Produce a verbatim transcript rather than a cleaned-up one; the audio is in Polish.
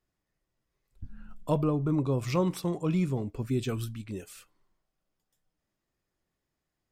"Oblałbym go wrzącą oliwą!" powiedział Zbigniew."